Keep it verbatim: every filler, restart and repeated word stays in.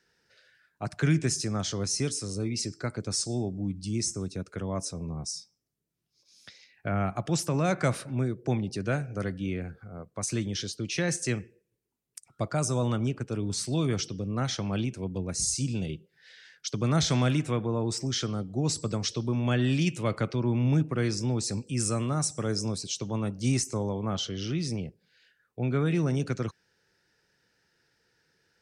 открытости нашего сердца зависит, как это слово будет действовать и открываться в нас. Апостол Иаков, мы помните, да, дорогие, последней шестой части, показывал нам некоторые условия, чтобы наша молитва была сильной, чтобы наша молитва была услышана Господом, чтобы молитва, которую мы произносим и за нас произносит, чтобы она действовала в нашей жизни. Он говорил о некоторых